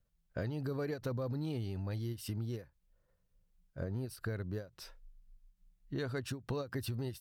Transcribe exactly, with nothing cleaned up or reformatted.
Они говорят обо мне и моей семье. Они скорбят. Я хочу плакать вместе